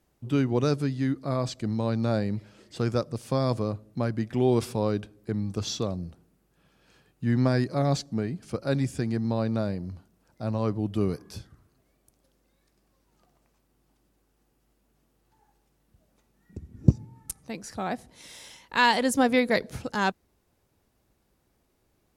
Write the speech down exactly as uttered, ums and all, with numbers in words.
Do whatever you ask in my name, so that the Father may be glorified in the Son. You may ask me for anything in my name, and I will do it." Thanks, Clive. Uh, it is my very great uh,